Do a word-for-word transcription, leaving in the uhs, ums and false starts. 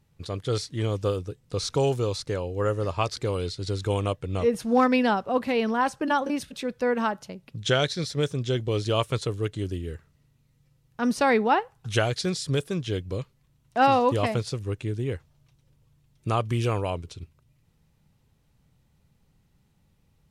So I'm just, you know, the, the, the Scoville scale, whatever the hot scale is, is just going up and up. It's warming up. Okay, and last but not least, what's your third hot take? Jackson Smith-Njigba is the offensive rookie of the year. I'm sorry, what? Jackson Smith-Njigba oh, is okay. the offensive rookie of the year. Not Bijan Robinson.